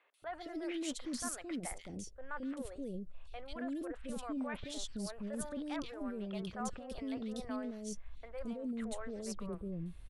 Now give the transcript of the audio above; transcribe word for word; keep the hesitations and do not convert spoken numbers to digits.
Lebanon moved to some extent, but not fully, and would have put a few more questions when suddenly everyone began talking and making a noise, and they moved towards the big room.